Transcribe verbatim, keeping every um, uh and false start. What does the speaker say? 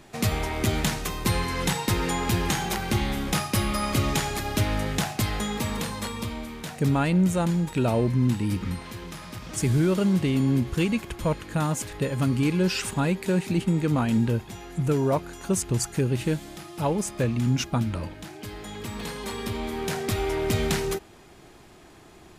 Gemeinsam Glauben leben. Sie hören den Predigt-Podcast der evangelisch-freikirchlichen Gemeinde The Rock Christuskirche aus Berlin-Spandau.